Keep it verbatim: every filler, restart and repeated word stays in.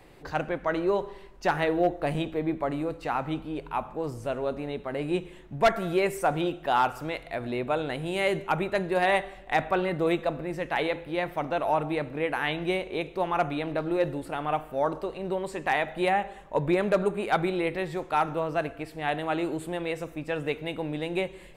घर पे पड़ी हो चाहे वो कहीं पे भी पड़ी हो, चाबी की आपको जरूरत ही नहीं पड़ेगी। बट ये सभी कार्स में अवेलेबल नहीं है। अभी तक जो है एप्पल ने दो ही कंपनी से टाई अप किया है, फर्दर और भी अपग्रेड आएंगे। एक तो हमारा बीएमडब्ल्यू है, दूसरा हमारा फोर्ड, तो इन दोनों से टाई अप किया है। और बीएमडब्ल्यू की अभी लेटेस्ट जो कार दो हज़ार इक्कीस में आने वाली है उसमें हमें ये सब फीचर्स देखने को मिलेंगे